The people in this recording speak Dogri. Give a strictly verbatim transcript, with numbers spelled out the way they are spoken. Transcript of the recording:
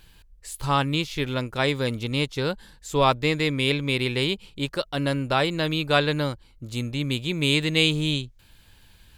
स्थानी श्रीलंकाई व्यंजनें च सोआदें दे मेल मेरे लेई इक आनंददाई नमीं गल्ल न जिं'दी मिगी मेद नेईं ही।